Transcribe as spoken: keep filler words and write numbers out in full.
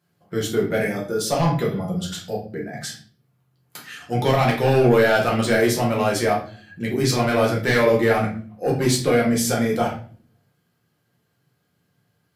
pystyy periaatteessa hankkiutumaan tämmöiseksi oppineeksi. On koranikouluja ja tämmöisiä islamilaisia, niin kuin islamilaisen teologian opistoja, missä niitä